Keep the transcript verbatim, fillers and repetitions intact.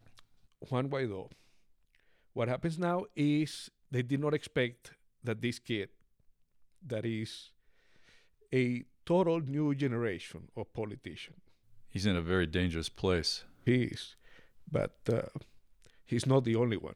Juan Guaido. What happens now is they did not expect that this kid, that is a total new generation of politician. He's in a very dangerous place. He is, but uh, he's not the only one.